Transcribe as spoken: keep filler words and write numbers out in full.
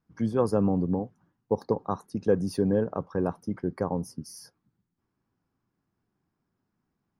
Plusieurs amendements portant article additionnel après l'article quarante-six.